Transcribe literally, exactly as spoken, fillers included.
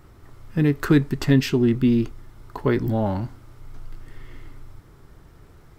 and it could potentially be quite long.